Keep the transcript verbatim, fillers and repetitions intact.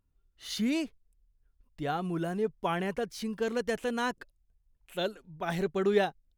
शी! त्या मुलाने पाण्यातच शिंकरलं त्याचं नाक. चल बाहेर पडूया.